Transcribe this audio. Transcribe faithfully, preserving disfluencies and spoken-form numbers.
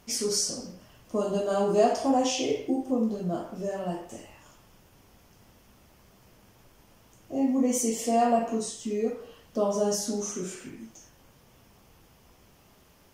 Au sol. Paume de main ouverte, relâchez ou paume de main vers la terre. Et vous laissez faire la posture dans un souffle fluide.